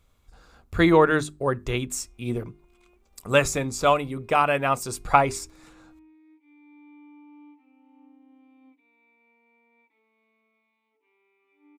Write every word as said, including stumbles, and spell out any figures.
pre-orders or dates either. Listen, Sony, you gotta announce this price.